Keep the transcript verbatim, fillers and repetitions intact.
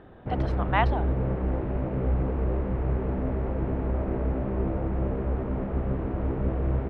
That does not matter.